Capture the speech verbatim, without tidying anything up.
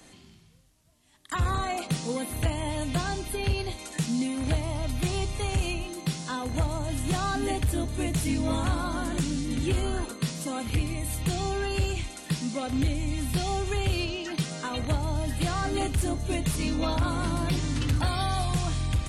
I was seventeen, knew everything. I was your little pretty one. You taught history, brought misery. I was your little pretty one. Oh,